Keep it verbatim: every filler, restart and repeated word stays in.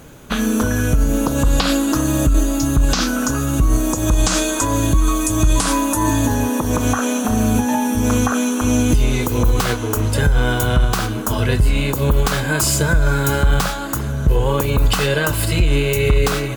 জীবনে بودم آره دیوونه هستم با این که رفتی